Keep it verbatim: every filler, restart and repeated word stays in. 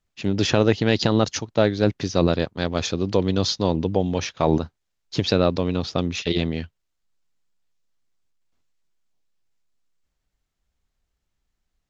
Şimdi dışarıdaki mekanlar çok daha güzel pizzalar yapmaya başladı. Domino's ne oldu? Bomboş kaldı. Kimse daha Domino's'tan bir şey yemiyor.